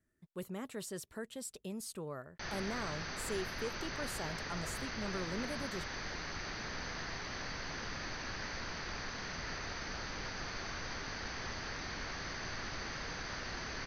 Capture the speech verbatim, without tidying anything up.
with mattresses purchased in-store. And now, save fifty percent on the Sleep Number limited edition.